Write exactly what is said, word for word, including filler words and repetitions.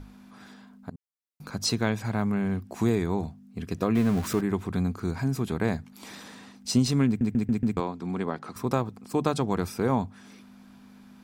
같이 갈 사람을 구해요. 이렇게 떨리는 목소리로 부르는 그 한 소절에 진심을 느껴 눈물이 왈칵 쏟아, 쏟아져 버렸어요.